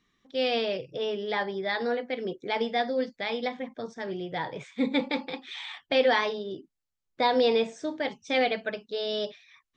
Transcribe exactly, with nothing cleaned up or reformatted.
que eh, la vida no le permite, la vida adulta y las responsabilidades. Pero ahí también es súper chévere porque